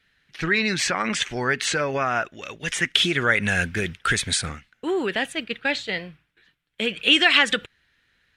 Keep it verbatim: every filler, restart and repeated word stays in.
three new songs for it. So uh, what's the key to writing a good Christmas song? Ooh, that's a good question. It either has to